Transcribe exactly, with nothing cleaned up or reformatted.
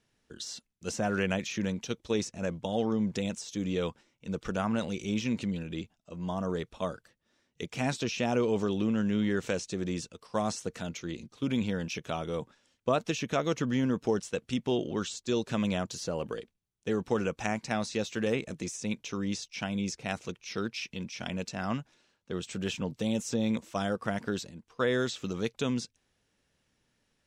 The Saturday night shooting took place at a ballroom dance studio in the predominantly Asian community of Monterey Park. It cast a shadow over Lunar New Year festivities across the country, including here in Chicago, but the Chicago Tribune reports that people were still coming out to celebrate. They reported a packed house yesterday at the Saint Therese Chinese Catholic Church in Chinatown. There was traditional dancing, firecrackers, and prayers for the victims.